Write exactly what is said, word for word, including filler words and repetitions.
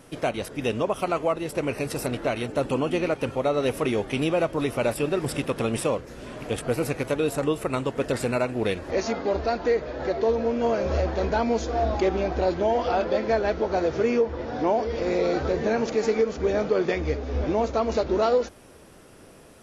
Piden no bajar la guardia esta emergencia sanitaria en tanto no llegue la temporada de frío que inhiba la proliferación del mosquito transmisor. Lo expresa el secretario de Salud, Fernando Petersen Aranguren. Es importante que todo el mundo entendamos que mientras no venga la época de frío, no eh, tendremos que seguirnos cuidando del dengue. No estamos saturados.